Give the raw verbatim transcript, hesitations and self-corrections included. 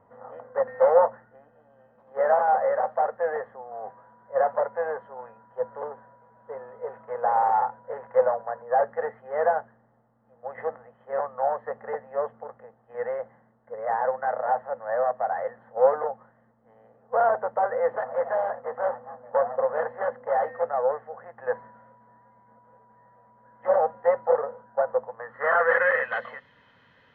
inventó y, y era era parte de su era parte de su inquietud el, el que la el que la humanidad creciera, y muchos dijeron no, se cree Dios porque quiere crear una raza nueva para él solo. Y bueno, total, esa, esa, esas controversias que hay con Adolfo Hitler, yo opté por, cuando comencé a ver la